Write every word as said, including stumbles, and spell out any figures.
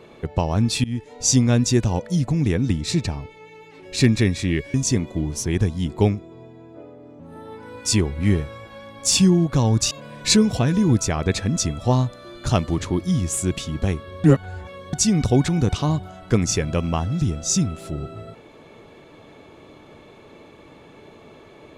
宝安区新安街道义工联理事长，深圳市捐献骨髓的义工。九月，秋高气，身怀六甲的陈锦花看不出一丝疲惫，而镜头中的她更显得满脸幸福。